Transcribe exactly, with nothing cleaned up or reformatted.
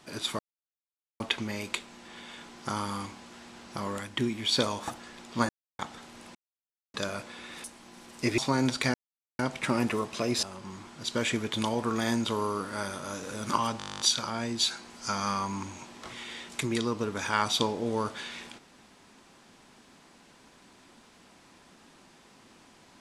as far as how to make uh, or do-it-yourself lens cap. And, uh, if you lens cap trying to replace, um, especially if it's an older lens or uh, an odd size, um, can be a little bit of a hassle. Or